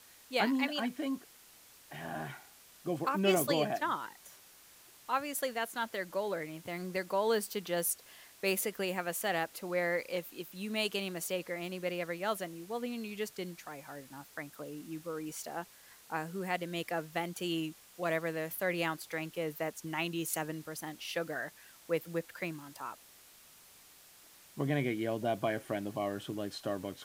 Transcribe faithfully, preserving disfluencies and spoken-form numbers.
I Yeah, I mean, mean I think uh, go for no, no, obviously go it's ahead. not. Obviously that's not their goal or anything. Their goal is to just basically have a setup to where if if you make any mistake or anybody ever yells at you, well, then you just didn't try hard enough, frankly, you barista, uh, who had to make a venti, whatever the thirty ounce drink is, that's ninety-seven percent sugar with whipped cream on top. We're going to get yelled at by a friend of ours who likes Starbucks